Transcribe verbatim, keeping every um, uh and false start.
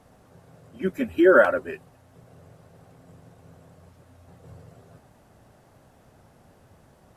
You can hear out of it.